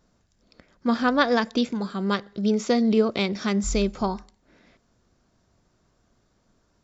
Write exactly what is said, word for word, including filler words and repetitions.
Mohamed Latiff Mohamed Vincent Leow and Han Sai Por